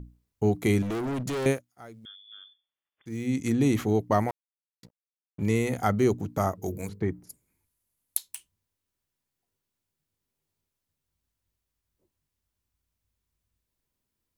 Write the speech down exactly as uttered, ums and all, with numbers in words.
Òkè Ìléwó jẹ́ agbègbè tí ilé ìfowópamọ́ ní Abẹ́òkúta, Ògùn State.